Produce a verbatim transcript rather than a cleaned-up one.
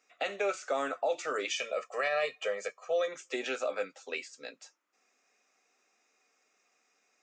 Endoskarn alteration of granite during the cooling stages of emplacement.